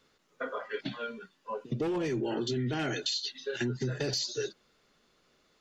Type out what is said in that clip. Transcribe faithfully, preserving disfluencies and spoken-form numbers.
The boy was embarrassed and confessed it.